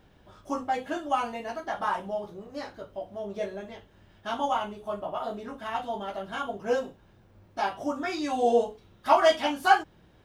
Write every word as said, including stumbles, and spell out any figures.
คุณไปครึ่งวันเลยนะตั้งแต่บ่ายโมงถึงเนี่ยเกือบหกโมงเย็นแล้วเนี่ยฮะเมื่อวานมีคนบอกว่าเออมีลูกค้าโทรมาตอนห้าโมงครึ่งแต่คุณไม่อยู่เขาเลยแคนเซิล